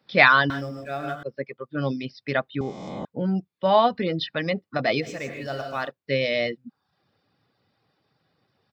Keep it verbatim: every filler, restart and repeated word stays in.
che hanno, però è una cosa che proprio non mi ispira più. Un po' principalmente, vabbè, io sarei più dalla parte